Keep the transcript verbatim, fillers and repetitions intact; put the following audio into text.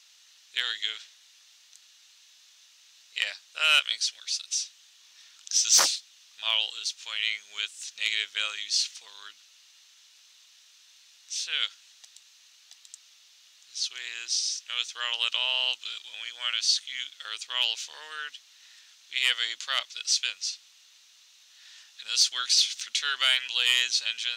There we go. Yeah, that makes more sense. Because this model is pointing with negative values forward. So, this way is no throttle at all, but when we want to scoot our throttle forward, we have a prop that spins. And this works for turbine blades, engines,